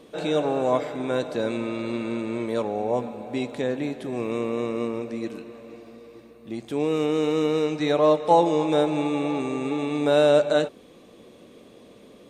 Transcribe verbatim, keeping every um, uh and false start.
رحمة من ربك لتنذر لتنذر قوما ما أتوا